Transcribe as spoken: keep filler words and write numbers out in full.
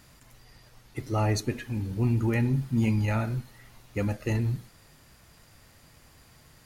It lies between Wundwin, Myingyan, Yamethin.